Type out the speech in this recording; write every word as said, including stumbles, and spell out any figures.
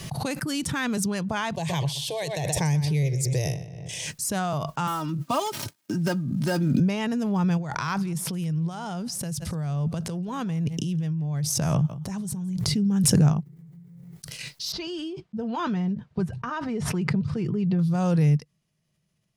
quickly time has went by, but how short that time period has been. So um, both the the man and the woman were obviously in love, says Perot, but the woman even more so. That was only two months ago. She, the woman, was obviously completely devoted